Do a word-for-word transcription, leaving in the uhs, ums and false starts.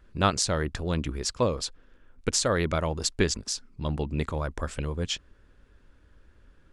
not sorry to lend you his clothes, but sorry about all this business, mumbled Nikolai Parfenovitch.